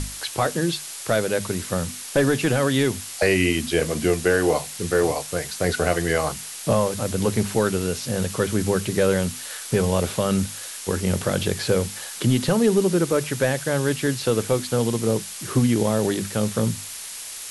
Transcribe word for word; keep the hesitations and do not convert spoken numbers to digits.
Partners, private equity firm. Hey, Richard, how are you? Hey, Jim, I'm doing very well. Doing very well. Thanks. Thanks for having me on. Oh, I've been looking forward to this. And of course, we've worked together and we have a lot of fun working on projects. So can you tell me a little bit about your background, Richard, so the folks know a little bit about who you are, where you've come from?